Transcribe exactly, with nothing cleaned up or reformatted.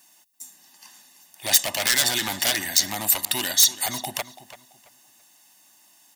Les papereres alimentàries i manufactures han ocupat